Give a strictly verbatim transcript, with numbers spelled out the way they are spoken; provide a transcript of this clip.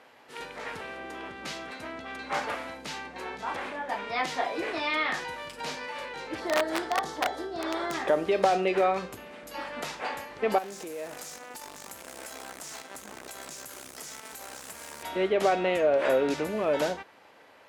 Bác cho làm nha sĩ nha. Sư với bác sĩ nha. Cầm trái banh đi con. Trái banh kìa. Trái trái banh đây, ừ, ừ đúng rồi đó.